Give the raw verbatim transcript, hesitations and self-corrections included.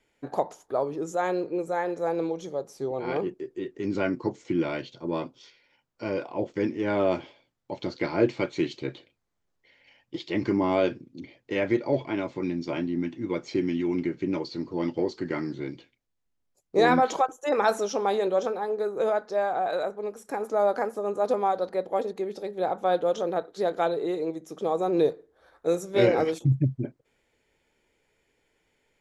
Kopf, glaube ich, ist sein, sein, seine Motivation, Ja, ne? i- i- in seinem Kopf vielleicht, aber äh, auch wenn er auf das Gehalt verzichtet, ich denke mal, er wird auch einer von denen sein, die mit über zehn Millionen Gewinn aus dem Coin rausgegangen sind. Ja, aber Und trotzdem, hast du schon mal hier in Deutschland angehört, der äh, als Bundeskanzler oder Kanzlerin sagt doch mal, das Geld brauche ich nicht, gebe ich direkt wieder ab, weil Deutschland hat ja gerade eh irgendwie zu knausern. Nee. Deswegen, äh, also ich